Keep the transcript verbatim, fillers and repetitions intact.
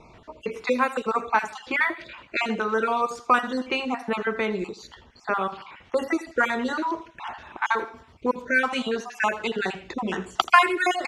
It still has a little plastic here, and the little spongy thing has never been used. So this is brand new. I will probably use this up in like two months. Spider-Man